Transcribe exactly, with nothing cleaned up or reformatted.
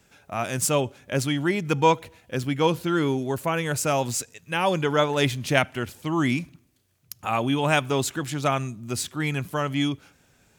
Uh, and so as we read the book, as we go through, we're finding ourselves now into Revelation chapter three. Uh, we will have those scriptures on the screen in front of you.